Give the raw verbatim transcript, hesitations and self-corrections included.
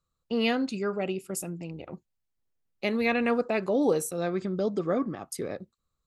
and you're ready for something new. And we got to know what that goal is so that we can build the roadmap to it.